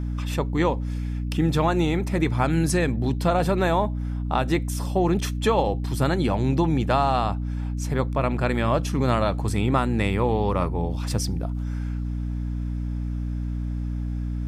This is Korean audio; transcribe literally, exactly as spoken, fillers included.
하셨고요. 김정아님, 테디 밤새 무탈하셨나요? 아직 서울은 춥죠? 부산은 영도입니다. 새벽바람 가르며 출근하라 고생이 많네요 라고 하셨습니다.